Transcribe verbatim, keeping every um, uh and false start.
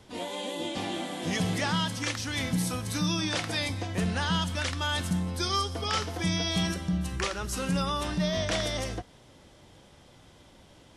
You've got your dreams, so do your thing, and I've got mine to fulfill, but I'm so lonely.